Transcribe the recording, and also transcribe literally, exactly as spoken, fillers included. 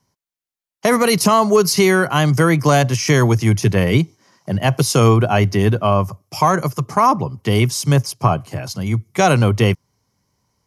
Hey everybody, Tom Woods here. I'm very glad to share with you today an episode I did of Part of the Problem, Dave Smith's podcast. Now, you've got to know Dave.